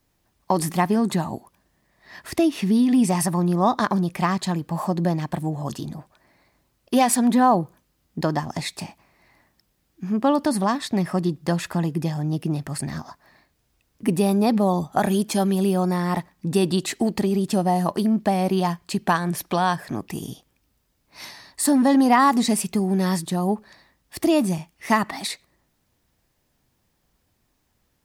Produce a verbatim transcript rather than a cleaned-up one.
Odzdravil Joe. V tej chvíli zazvonilo a oni kráčali po chodbe na prvú hodinu. Ja som Joe, dodal ešte. Bolo to zvláštne chodiť do školy, kde ho nik nepoznal. Kde nebol Riťo milionár, dedič útririťového impéria či pán spláchnutý. Som veľmi rád, že si tu u nás, Joe. V triede, chápeš?